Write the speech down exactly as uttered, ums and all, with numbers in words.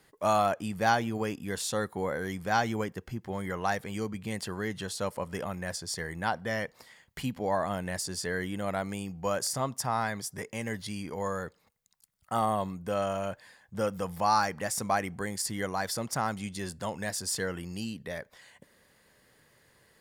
uh, evaluate your circle or evaluate the people in your life, and you'll begin to rid yourself of the unnecessary. Not that people are unnecessary, you know what I mean? But sometimes the energy or um, the the the vibe that somebody brings to your life, sometimes you just don't necessarily need that.